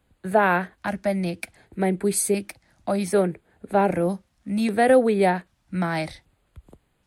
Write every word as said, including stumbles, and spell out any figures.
Dda, arbennig, mae'n bwysig, oeddwn, farw, nifer o wyau, maer.